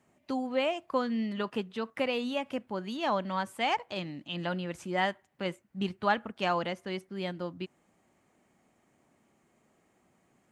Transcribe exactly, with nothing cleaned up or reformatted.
tuve con lo que yo creía que podía o no hacer en, en la universidad, pues virtual, porque ahora estoy estudiando